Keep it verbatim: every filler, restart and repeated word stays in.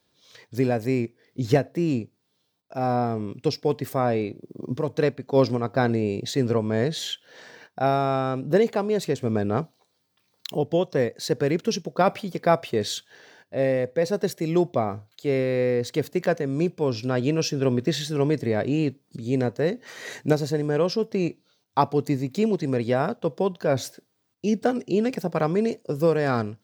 Δηλαδή, γιατί α, το Spotify προτρέπει κόσμο να κάνει συνδρομές, α, δεν έχει καμία σχέση με μένα. Οπότε, σε περίπτωση που κάποιοι και κάποιες ε, πέσατε στη λούπα και σκεφτήκατε μήπως να γίνω συνδρομητής ή συνδρομήτρια ή γίνατε, να σας ενημερώσω ότι από τη δική μου τη μεριά το podcast ήταν, είναι και θα παραμείνει δωρεάν.